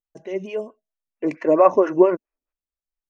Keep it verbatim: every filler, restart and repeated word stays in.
tedio, el trabajo es bueno.